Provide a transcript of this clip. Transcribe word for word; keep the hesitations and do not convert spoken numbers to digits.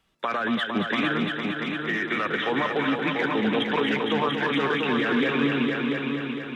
para discutir eh, la reforma política con dos proyectos anteriores que ya habían